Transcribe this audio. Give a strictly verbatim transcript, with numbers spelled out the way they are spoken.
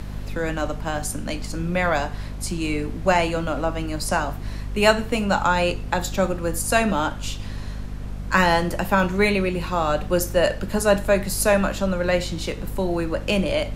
through another person. They just mirror to you where you're not loving yourself. The other thing that I have struggled with so much and I found really, really hard was that because I'd focused so much on the relationship before we were in it,